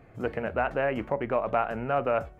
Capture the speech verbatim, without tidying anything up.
Looking at that there, you've probably got about another